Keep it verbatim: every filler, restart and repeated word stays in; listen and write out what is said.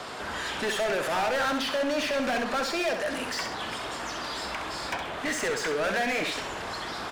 Det skulle fara anständigt, und dann passiert ja nichts. Das ist ja so, oder nicht?